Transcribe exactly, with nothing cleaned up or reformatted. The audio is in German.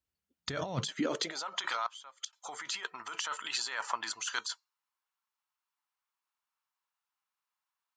Der Ort wie auch die gesamte Grafschaft profitierten wirtschaftlich sehr von diesem Schritt.